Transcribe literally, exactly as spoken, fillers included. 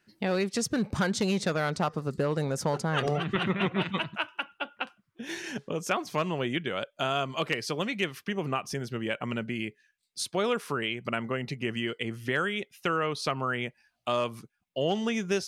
Yeah, we've just been punching each other on top of a building this whole time. Well, it sounds fun the way you do it. Um, okay, so let me give people who have not seen this movie yet. I'm going to be spoiler free, but I'm going to give you a very thorough summary of only this